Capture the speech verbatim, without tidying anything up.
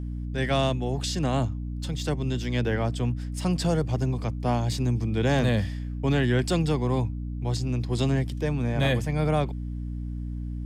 내가 뭐 혹시나 청취자분들 중에 내가 좀 상처를 받은 것 같다 하시는 분들은 네. 오늘 열정적으로 멋있는 도전을 했기 때문에 네. 라고 생각을 하고